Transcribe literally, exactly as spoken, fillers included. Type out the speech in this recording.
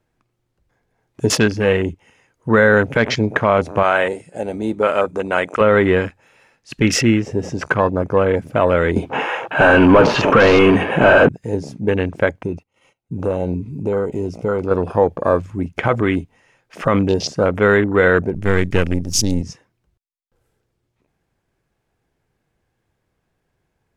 This is a rare infection caused by an amoeba of the Naegleria species. This is called Naegleria fowleri. And once the strain uh, has been infected, then there is very little hope of recovery from this uh, very rare but very deadly disease.